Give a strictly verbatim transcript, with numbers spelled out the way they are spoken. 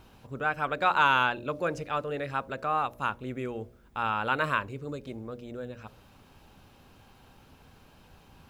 ขอบคุณมากครับแล้วก็อ่ารบกวนเช็คเอาท์ตรงนี้นะครับแล้วก็ฝากรีวิวอ่าร้านอาหารที่เพิ่งไปกินเมื่อกี้ด้วยนะครับ